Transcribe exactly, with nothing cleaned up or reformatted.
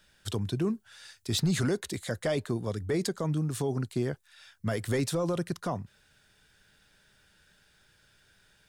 het om te doen. Het is niet gelukt. Ik ga kijken wat ik beter kan doen de volgende keer. Maar ik weet wel dat ik het kan.